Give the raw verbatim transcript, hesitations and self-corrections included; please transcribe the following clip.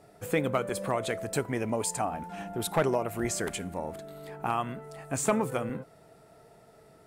The thing about this project that took me the most time, there was quite a lot of research involved. Um, and some of them